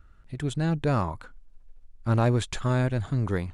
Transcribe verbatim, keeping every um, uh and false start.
It was now dark, and I was tired and hungry.